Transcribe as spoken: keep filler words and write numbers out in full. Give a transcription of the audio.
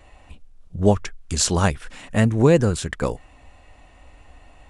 What is life and where does it go?